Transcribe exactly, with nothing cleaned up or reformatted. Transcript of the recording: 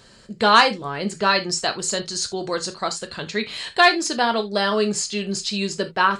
guidelines, guidance that was sent to school boards across the country, guidance about allowing students to use the bathroom